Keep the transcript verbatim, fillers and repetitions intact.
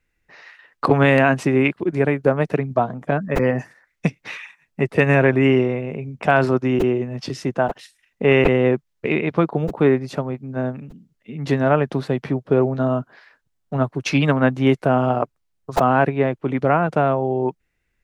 Come anzi direi da mettere in banca e e tenere lì in caso di necessità. E e e poi comunque diciamo in in generale tu sei più per una una cucina, una dieta varia, equilibrata o